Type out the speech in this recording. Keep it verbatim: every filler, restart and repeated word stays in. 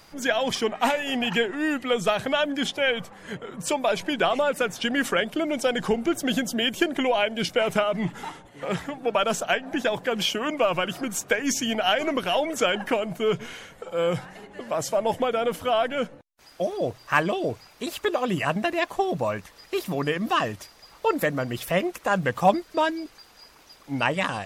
Sie auch schon einige üble Sachen angestellt. Zum Beispiel damals, als Jimmy Franklin und seine Kumpels mich ins Mädchenklo eingesperrt haben. Wobei das eigentlich auch ganz schön war, weil ich mit Stacy in einem Raum sein konnte. Äh, was war nochmal deine Frage? Oh, hallo. Ich bin Oleander der Kobold. Ich wohne im Wald. Und wenn man mich fängt, dann bekommt man... Naja,